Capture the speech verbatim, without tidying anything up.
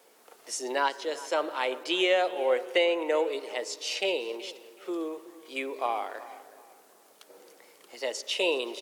This is not just some idea or thing. No, it has changed who you are. It has changed